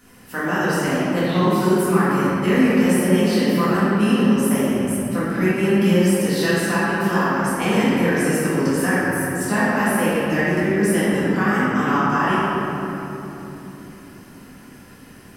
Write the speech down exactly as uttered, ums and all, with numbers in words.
For Mother's Day, at Whole Foods Market, they're your destination for unbeatable savings. From premium gifts to show-stopping flowers and irresistible desserts, start by saving thirty-three percent with Prime on all body